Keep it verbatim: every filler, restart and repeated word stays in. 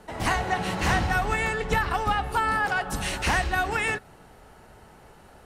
هلا هلا والقهوة